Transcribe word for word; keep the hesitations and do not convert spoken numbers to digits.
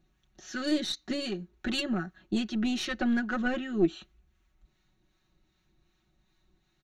Слышь ты, Прима, я тебе еще там наговорюсь.